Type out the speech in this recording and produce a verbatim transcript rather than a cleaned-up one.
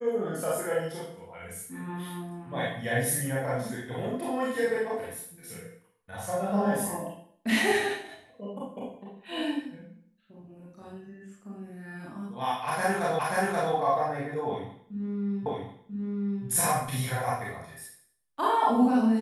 うん、さすがにちょっとあれですうーね。まあ、ん。やりすぎな感じで、で、本当の行き当たりばったりですね、それ。なかなかないですよ。ああ。そんな感じですかね。あまあ、当たるかど当たるかどうかわかんないけど、うーん。うーん。ザ・ B 型っていう感じです。ああ、大型で